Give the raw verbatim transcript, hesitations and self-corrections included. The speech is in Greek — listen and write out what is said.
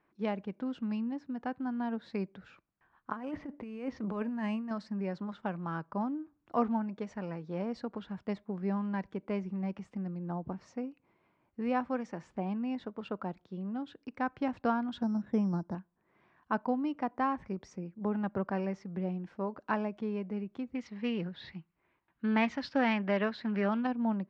για αρκετούς μήνες μετά την ανάρρωσή τους. Άλλες αιτίες μπορεί να είναι ο συνδυασμός φαρμάκων, ορμονικές αλλαγές όπως αυτές που βιώνουν αρκετές γυναίκες στην εμεινόπαυση, διάφορες ασθένειες όπως ο καρκίνος ή κάποια αυτοάνωσα νοχήματα. Ακόμη η κατάθλιψη μπορεί να προκαλέσει brain fog, αλλά και η εντερική δυσβίωση. Μέσα στο έντερο συμβιώνουν αρμονικά